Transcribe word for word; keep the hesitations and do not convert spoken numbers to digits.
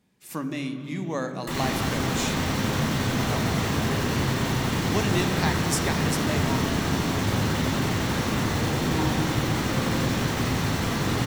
For me, you were a life coach. What an impact this guy has made on me.